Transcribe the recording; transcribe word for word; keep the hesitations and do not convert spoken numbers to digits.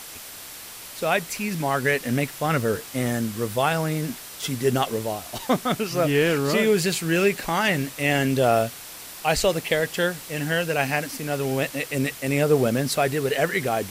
So I'd tease Margaret and make fun of her, and reviling, she did not revile. So yeah, right. She was just really kind, and uh, I saw the character in her that I hadn't seen other in any other women. So I did what every guy